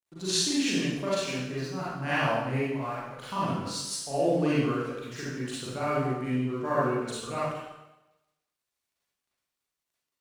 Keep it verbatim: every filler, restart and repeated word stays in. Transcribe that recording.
The distinction in question is not now made by economists, all labor that contributes to the value of being regarded as productive.